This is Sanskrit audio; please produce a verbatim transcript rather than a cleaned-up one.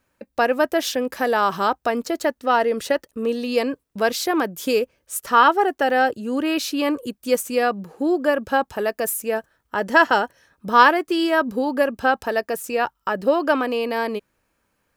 पर्वतशृङ्खलाः पञ्चचत्वारिंशत् मिलियन् वर्षमध्ये स्थावरतर यूरेशियन् इत्यस्य भूगर्भफलकस्य अधः भारतीयभूगर्भफलकस्य अधोगमनेन निर्मिताः।